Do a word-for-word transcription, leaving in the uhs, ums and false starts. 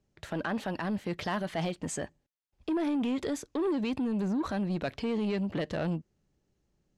Von Anfang an für klare Verhältnisse. Immerhin gilt es, ungebetenen Besuchern wie Bakterien, Blättern,